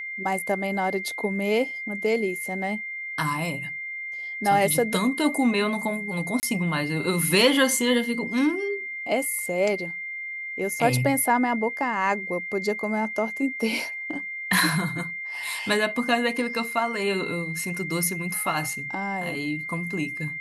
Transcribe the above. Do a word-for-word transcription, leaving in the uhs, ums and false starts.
Mas também na hora de comer, uma delícia, né? Ah, é. Não, Só que de essa do- tanto eu comer, eu não, como- não consigo mais. Eu, eu vejo assim, eu já fico. Hum, é sério. Eu só de é. pensar, minha boca água. Podia comer uma torta inteira. Mas é por causa daquilo que eu falei. Eu, eu sinto doce muito fácil. Ah, é. Aí complica.